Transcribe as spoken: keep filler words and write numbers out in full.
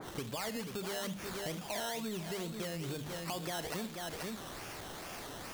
provided for them, and all these little things, and how God